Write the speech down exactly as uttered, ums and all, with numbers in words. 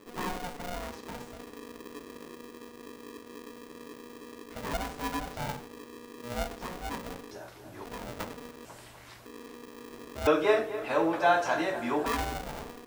여기에 배우자 자리에 묘